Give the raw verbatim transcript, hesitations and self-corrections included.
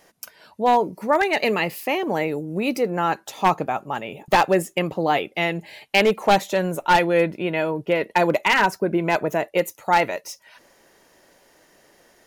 Well, growing up in my family, we did not talk about money. That was impolite. And any questions I would, you know, get, I would ask would be met with a, it's private.